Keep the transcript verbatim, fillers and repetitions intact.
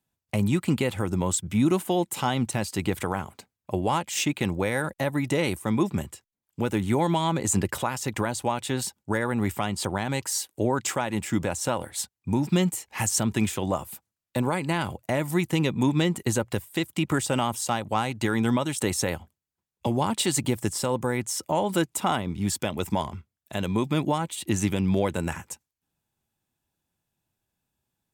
And you can get her the most beautiful, time-tested gift around, a watch she can wear every day from Movement. Whether your mom is into classic dress watches, rare and refined ceramics, or tried-and-true bestsellers, Movement has something she'll love. And right now, everything at Movement is up to fifty percent off site-wide during their Mother's Day sale. A watch is a gift that celebrates all the time you spent with Mom, and a Movement watch is even more than that.